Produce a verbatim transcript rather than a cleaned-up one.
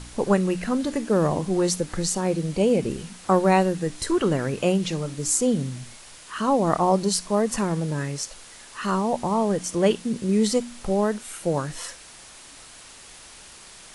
But when we come to the girl who is the presiding deity, or rather the tutelary angel of the scene, how are all discords harmonized? How all its latent music poured forth?